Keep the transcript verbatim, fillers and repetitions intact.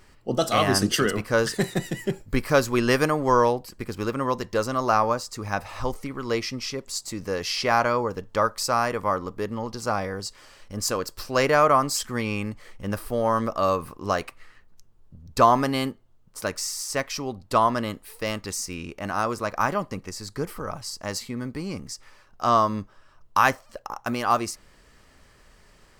Well, that's obviously and true. It's because because we live in a world because we live in a world that doesn't allow us to have healthy relationships to the shadow or the dark side of our libidinal desires, and so it's played out on screen in the form of like dominant, it's like sexual dominant fantasy. And I was like, I don't think this is good for us as human beings. Um, I th- I mean, obviously.